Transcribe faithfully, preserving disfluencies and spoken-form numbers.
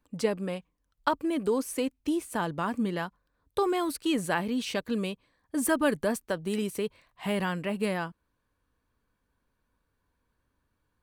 جب میں اپنے دوست سے تیس سال بعد ملا تو میں اس کی ظاہری شکل میں زبردست تبدیلی سے حیران رہ گیا۔